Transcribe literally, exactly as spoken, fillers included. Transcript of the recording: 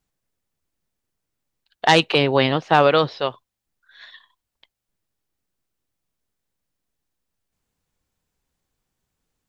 Ay, qué bueno, sabroso.